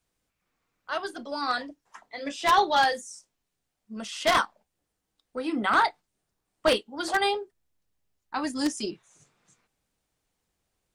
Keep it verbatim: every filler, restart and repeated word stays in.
I was the blonde, and Michelle was... Michelle. Were you not? Wait, what was her name? I was Lucy.